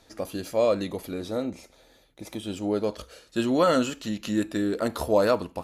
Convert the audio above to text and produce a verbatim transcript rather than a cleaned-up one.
La FIFA, League of Legends. Qu'est-ce que j'ai joué d'autre? J'ai joué à un jeu qui, qui était incroyable par